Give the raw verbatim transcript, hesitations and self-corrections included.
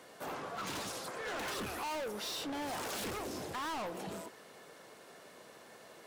Oh snap! Ow!